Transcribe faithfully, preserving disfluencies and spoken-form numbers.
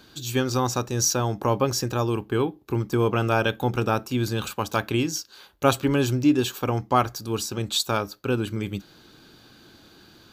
Desviamos a nossa atenção para o Banco Central Europeu, que prometeu abrandar a compra de ativos em resposta à crise, para as primeiras medidas que farão parte do Orçamento de Estado para dois mil e vinte.